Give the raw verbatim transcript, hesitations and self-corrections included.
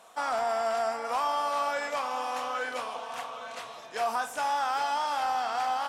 وای وای وای یا حسن